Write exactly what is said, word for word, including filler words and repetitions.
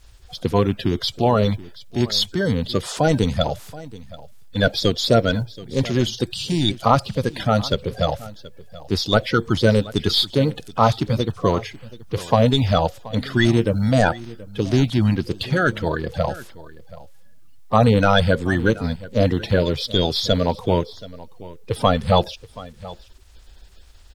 is devoted to exploring the experience of finding health. In Episode seven, we introduced the key osteopathic concept of health. This lecture presented the distinct osteopathic approach to finding health and created a map to lead you into the territory of health. Bonnie and I have rewritten Andrew Taylor Still's seminal quote, "To find health,